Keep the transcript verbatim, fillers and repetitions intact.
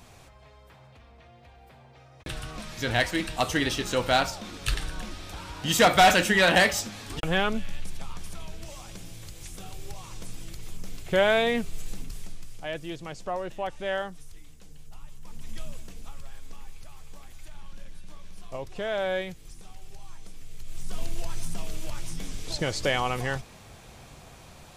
He's gonna hex me. I'll trigger this shit so fast. You see how fast I trigger that hex? On him. Okay. I had to use my spell reflect there. Okay. Just gonna stay on him here.